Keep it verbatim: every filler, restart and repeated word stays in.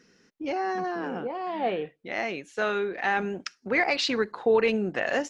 Yeah. Yay. Yay. So um, we're actually recording this